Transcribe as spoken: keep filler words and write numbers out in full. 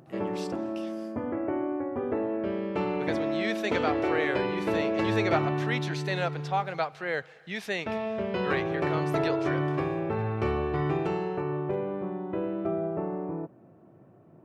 in your stomach. Because when you think about prayer, you think, and you think about a preacher standing up and talking about prayer, you think, great, here comes the guilt trip.